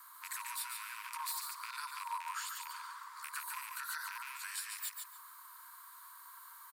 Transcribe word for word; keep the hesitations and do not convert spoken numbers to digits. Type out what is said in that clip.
Просто ляпнула бы что-то. Какой, какая валюта, извините.